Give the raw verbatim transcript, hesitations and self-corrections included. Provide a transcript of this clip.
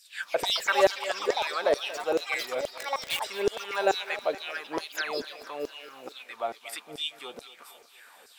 At kaya kaya kaya wala talaga yun. Sino lang lalaki pag may na yung di ba? Music video.